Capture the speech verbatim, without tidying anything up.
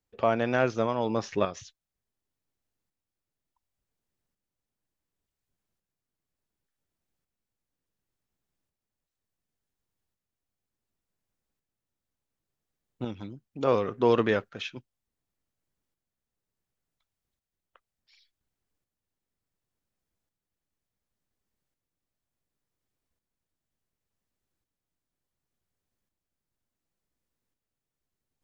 Cephanenin her zaman olması lazım. Hı hı. Doğru. Doğru bir yaklaşım.